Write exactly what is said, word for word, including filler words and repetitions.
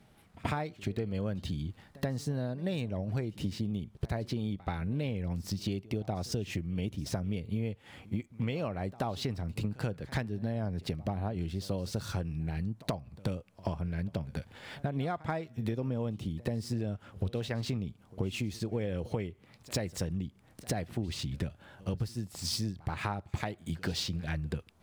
拍绝对没问题，但是呢，内容会提醒你，不太建议把内容直接丢到社群媒体上面，因为没有来到现场听课的，看着那样的简报，它有些时候是很难懂的哦，很难懂的。那你要拍也都没有问题，但是呢，我都相信你回去是为了会再整理、再复习的，而不是只是把它拍一个心安的。